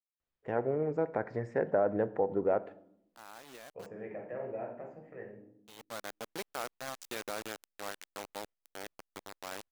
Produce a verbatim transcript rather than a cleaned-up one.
Tem alguns ataques de ansiedade, né? O pobre do gato. Ah, e é, Você vê que até o gato tá sofrendo. sim, mano, é complicado, né? A ansiedade, assim, eu acho que é um pouco, né? Tudo mais.